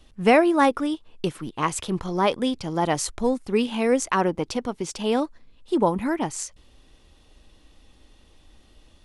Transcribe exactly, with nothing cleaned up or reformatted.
Very likely, if we ask him politely to let us pull three hairs out of the tip of his tail, he won't hurt us.